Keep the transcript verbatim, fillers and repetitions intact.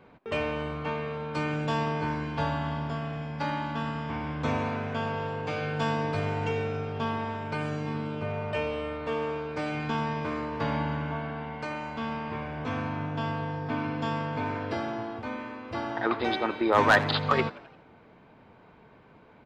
Everything's gonna be alright.